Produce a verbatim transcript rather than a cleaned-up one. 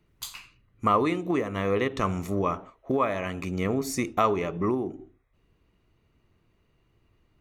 Mawingu yanayoleta mvua huwa ya rangi nyeusi au ya bluu?